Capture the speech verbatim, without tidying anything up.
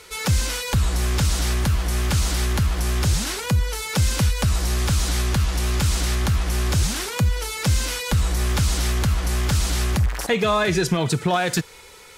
Hey guys, it's Multiplier.